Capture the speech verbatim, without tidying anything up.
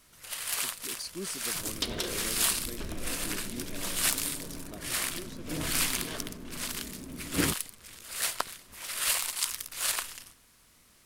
exclusive of one another, or whether the same thing that you have as a couple. Exclusive of one another.